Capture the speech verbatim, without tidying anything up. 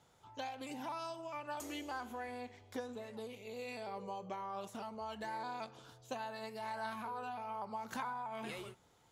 Like these hoes wanna be my friend, cause at the end I'm a boss, I'm a dog. So they gotta holler on my car. Yeah,